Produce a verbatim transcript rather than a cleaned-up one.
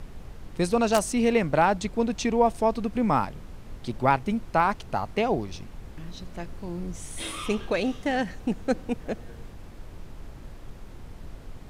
fez Dona Jaci relembrar de quando tirou a foto do primário, que guarda intacta até hoje. Já está com uns cinquenta.